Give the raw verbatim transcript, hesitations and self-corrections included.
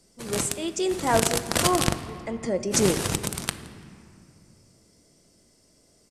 was eighteen thousand four hundred thirty-two.